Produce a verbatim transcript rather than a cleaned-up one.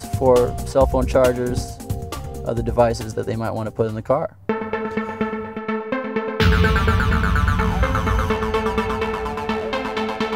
for cell phone chargers, other devices that they might want to put in the car.